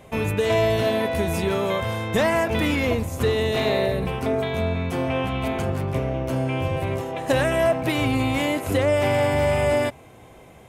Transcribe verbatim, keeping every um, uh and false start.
Was there cause you're happy instead. Happy instead.